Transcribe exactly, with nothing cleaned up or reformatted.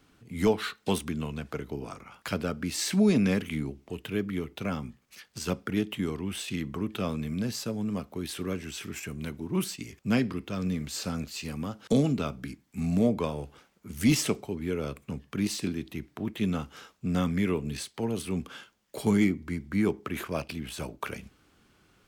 još ozbiljno ne pregovara. Kada bi svu energiju potrebio Trump, zaprijetio Rusiji brutalnim, ne samo onima koji surađuju s Rusijom, nego Rusiji, najbrutalnijim sankcijama, onda bi mogao visoko vjerojatno prisiliti Putina na mirovni sporazum koji bi bio prihvatljiv za Ukrajinu.